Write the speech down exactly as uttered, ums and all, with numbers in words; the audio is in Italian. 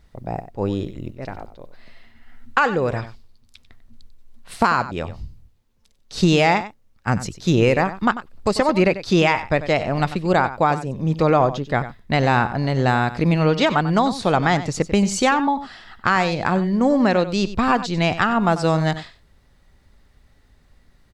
vabbè, poi liberato. Allora, Fabio, chi è? Anzi, chi era? Ma possiamo dire chi è, perché è una figura quasi mitologica nella, nella criminologia, ma non solamente. Se pensiamo ai, al numero di pagine Amazon